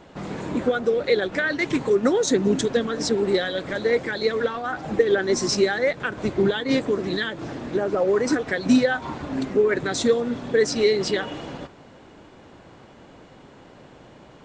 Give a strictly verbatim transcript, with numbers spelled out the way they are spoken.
Y cuando el alcalde, que conoce muchos temas de seguridad, el alcalde de Cali hablaba de la necesidad de articular y de coordinar las labores alcaldía, gobernación, presidencia,